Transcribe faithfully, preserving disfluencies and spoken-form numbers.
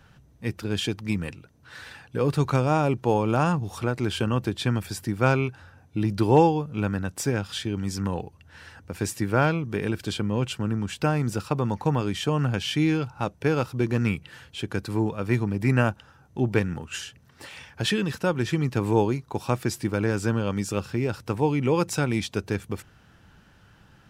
את רשת ג'. לאות הוקרה על פועלה הוחלט לשנות את שם הפסטיבל לדרור למנצח שיר מזמור. בפסטיבל ב-אלף תשע מאות שמונים ושתיים זכה במקום הראשון השיר הפרח בגני, שכתבו אביהו מדינה ובן מוש. השיר נכתב לשימי תבורי, כוכב פסטיבלי הזמר המזרחי, אך תבורי לא רצה להשתתף בפסטיבל.